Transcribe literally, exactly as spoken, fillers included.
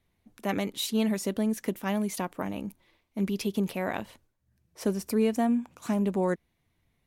That meant she and her siblings could finally stop running and be taken care of. So the three of them climbed aboard.